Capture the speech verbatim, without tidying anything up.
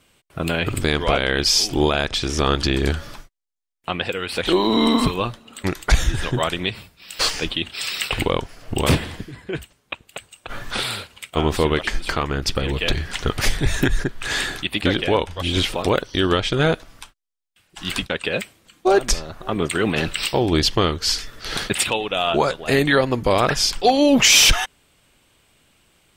I know. Vampires right. latches onto you. I'm a heterosexual filler. He's not riding me. Thank you. Whoa. Whoa. Homophobic um, so comments by Whoopty. No. You think you I care? Whoa. You just, what? You're rushing that? You think I care? What? I'm a, I'm a real man. Holy smokes. It's called, uh... What? And you're on the boss? Oh, sh...